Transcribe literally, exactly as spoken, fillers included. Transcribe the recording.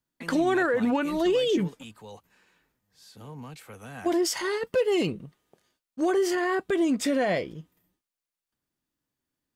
a corner and wouldn't leave. Equal. So much for that. What is happening? What is happening today?